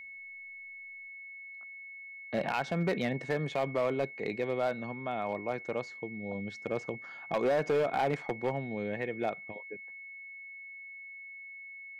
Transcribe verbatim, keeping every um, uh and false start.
آه، عشان بر... يعني انت فاهم، مش هقعد بقول لك اجابه بقى ان هم والله تراثهم ومش تراثهم، او لا يعني في حبهم وهرب، لا هو كده.